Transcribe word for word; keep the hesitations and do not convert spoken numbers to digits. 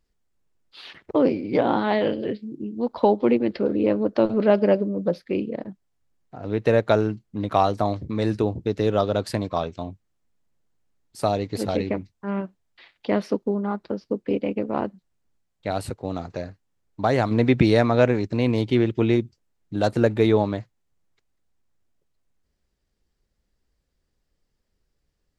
ओ यार, वो खोपड़ी में थोड़ी है, वो तो रग रग में बस गई है। अभी तेरे कल निकालता हूँ, मिल तू फिर तेरी रग रग से निकालता हूँ सारी की तुझे सारी। क्या पता क्या सुकून आता उसको पीने के बाद। क्या सुकून आता है। भाई हमने भी पिया है मगर इतनी नहीं कि बिल्कुल ही लत लग गई हो हमें।